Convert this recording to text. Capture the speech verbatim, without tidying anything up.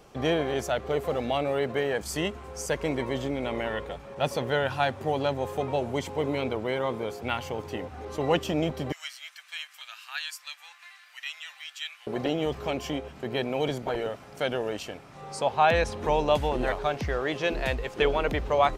did is I play for the Monterey Bay F C, second division in America. That's a very high pro level football, which put me on the radar of the national team. So what you need to do is you need to play for the highest level within your region, within your country, to get noticed by your federation. So highest pro level in yeah. their country or region, and if they want to be proactive